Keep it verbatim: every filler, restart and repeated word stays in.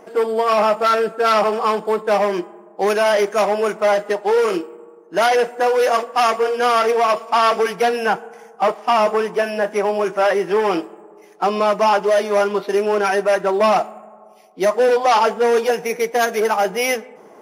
الله فأنساهم أنفسهم أولئك هم الفاسقون. لا يستوي أصحاب النار وأصحاب الجنة، أصحاب الجنة هم الفائزون. أما بعد، أيها المسلمون عباد الله، يقول الله عز وجل في كتابه العزيز: